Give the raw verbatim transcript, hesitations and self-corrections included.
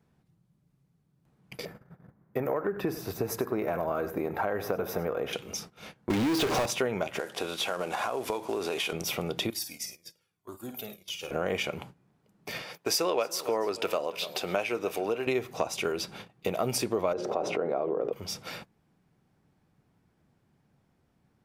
In order to statistically analyze the entire set of simulations, we used a clustering metric to determine how vocalizations from the two species were grouped in each generation. The Silhouette score was developed to measure the validity of clusters in unsupervised clustering algorithms